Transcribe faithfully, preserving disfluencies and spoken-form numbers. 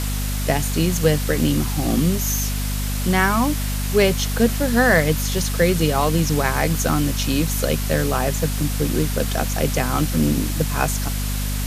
besties with Brittany Mahomes now, which, good for her. It's just crazy. All these wags on the Chiefs, like, their lives have completely flipped upside down from the past